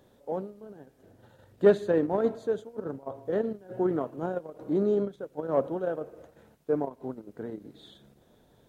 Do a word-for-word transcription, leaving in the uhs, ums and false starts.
on mõned, kes ei maitse surma, enne kui nad näevad inimese poja tulevat tema kuningriigis.